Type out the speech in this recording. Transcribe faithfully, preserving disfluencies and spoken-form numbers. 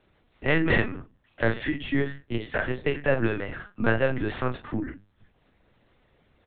Elle-même, ta future et sa respectable mère, Madame de Sainte-Poule.